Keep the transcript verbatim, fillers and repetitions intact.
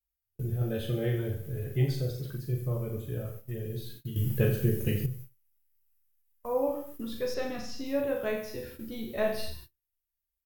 den her nationale indsats, der skal til for at reducere P R S i danske grise. Og nu skal jeg se, om jeg siger det rigtigt, fordi at